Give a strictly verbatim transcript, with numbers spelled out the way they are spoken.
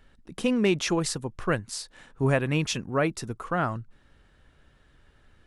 The king made choice of a prince who had an ancient right to the crown.